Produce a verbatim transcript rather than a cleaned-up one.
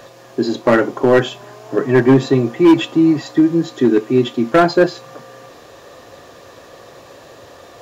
This is part of a course for introducing PhD students to the PhD process.